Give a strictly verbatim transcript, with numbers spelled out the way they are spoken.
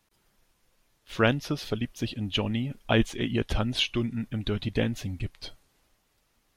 Frances verliebt sich in Johnny, als er ihr Tanzstunden im Dirty Dancing gibt.